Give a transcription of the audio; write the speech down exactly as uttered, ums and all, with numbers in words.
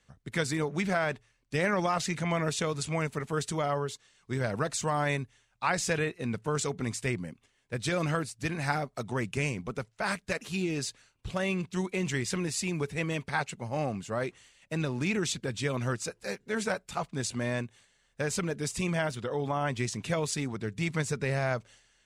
Because, you know, we've had Dan Orlovsky come on our show this morning for the first two hours. We've had Rex Ryan. I said it in the first opening statement that Jalen Hurts didn't have a great game. But the fact that he is playing through injury, something to see with him and Patrick Mahomes, right? And the leadership that Jalen Hurts, there's that toughness, man. That's something that this team has with their O-line, Jason Kelce, with their defense that they have.